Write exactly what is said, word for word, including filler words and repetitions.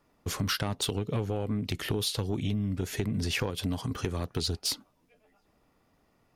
vom Staat zurückerworben, die Klosterruinen befinden sich heute noch im Privatbesitz.